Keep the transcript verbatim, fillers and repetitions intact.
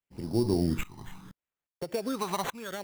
Три года улучшилось. Каковы возрастные рамки